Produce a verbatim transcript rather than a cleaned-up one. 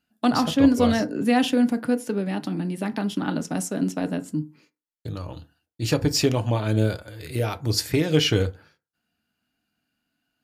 Und auch schön, so eine sehr schön verkürzte Bewertung, denn die sagt dann schon alles, weißt du, in zwei Sätzen. Genau. Ich habe jetzt hier nochmal eine eher atmosphärische